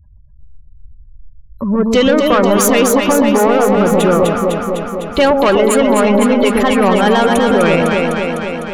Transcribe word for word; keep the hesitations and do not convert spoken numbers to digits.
হোটেলৰ কৰ্মচাৰীসকল বৰ অভদ্ৰ। তেওঁ ক'লে যে মই হেনো দেখাত ৰঙালাওৰ দৰে।